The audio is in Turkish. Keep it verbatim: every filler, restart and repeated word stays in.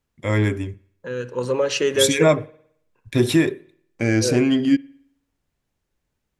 Öyle diyeyim. Evet, o zaman şeyden Hüseyin şöyle. abi, peki e, Evet. senin ilgi